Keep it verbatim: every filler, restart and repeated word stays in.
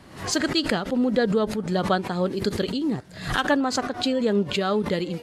Seketika pemuda dua puluh delapan tahun itu teringat akan masa kecil yang jauh dari